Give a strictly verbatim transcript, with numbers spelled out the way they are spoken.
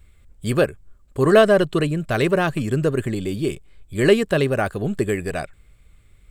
இவர் பொருளாதாரத் துறையின் தலைவராக இருந்தவர்களிலேயே இளைய தலைவராகவும் திகழ்கிறார்.